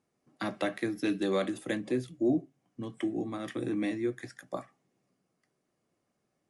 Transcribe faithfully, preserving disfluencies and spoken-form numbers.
Ataques desde varios frentes, Wu no tuvo más remedio que escapar.